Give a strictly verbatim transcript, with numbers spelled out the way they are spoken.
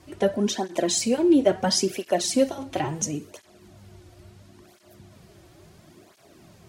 de concentració ni de pacificació del trànsit.